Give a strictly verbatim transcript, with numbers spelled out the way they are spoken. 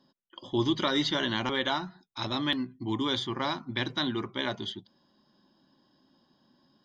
Judu tradizioaren arabera, Adamen buruhezurra bertan lurperatu zuten.